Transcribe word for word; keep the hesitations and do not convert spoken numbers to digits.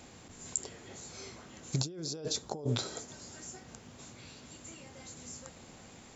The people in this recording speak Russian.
где взять код